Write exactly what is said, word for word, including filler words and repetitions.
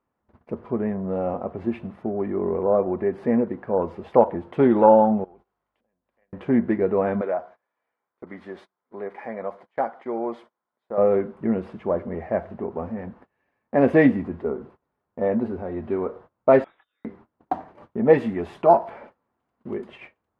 to put in uh, a position for your reliable dead centre because the stock is too long and too big a diameter to be just left hanging off the chuck jaws. So you're in a situation where you have to do it by hand. And it's easy to do. And this is how you do it. Basically, you measure your stop, which